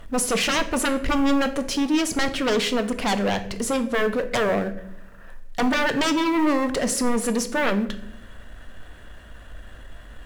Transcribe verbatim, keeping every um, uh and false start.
Mister Sharp is of opinion that the tedious maturation of the cataract is a vulgar error, and that it may be removed as soon as it is formed.